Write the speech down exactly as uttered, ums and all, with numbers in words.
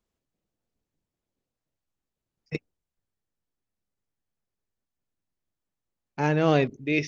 Sí. Ah, no, eh, debe